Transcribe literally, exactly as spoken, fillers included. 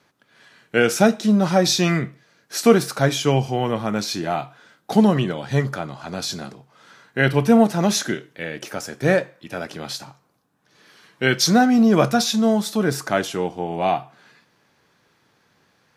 えー、最近の配信、ストレス解消法の話や好みの変化の話など、えー、とても楽しく、えー、聞かせていただきました。えー、ちなみに私のストレス解消法は、